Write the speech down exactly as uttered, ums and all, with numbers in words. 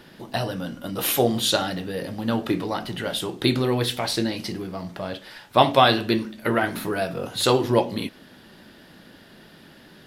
element and the fun side of it, and we know people like to dress up. People are always fascinated with vampires. Vampires have been around forever, so has rock music.